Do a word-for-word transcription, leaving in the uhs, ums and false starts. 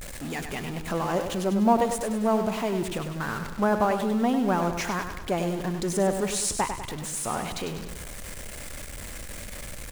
Yevgeny Nikolaevich was a modest and well-behaved young man, whereby he may well attract, gain, and deserve respect in society.